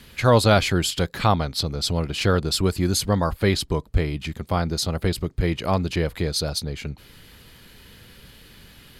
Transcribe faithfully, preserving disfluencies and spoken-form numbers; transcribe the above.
Charles Ashurst uh, comments on this. I wanted to share this with you. This is from our Facebook page. You can find this on our Facebook page on the J F K assassination.